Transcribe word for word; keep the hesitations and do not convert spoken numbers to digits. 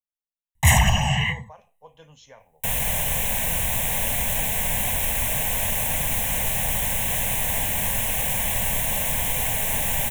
La part pot denunciar-lo.